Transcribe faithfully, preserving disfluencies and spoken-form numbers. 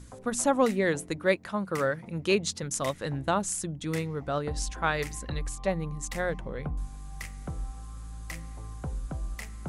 For several years, the great conqueror engaged himself in thus subduing rebellious tribes and extending his territory.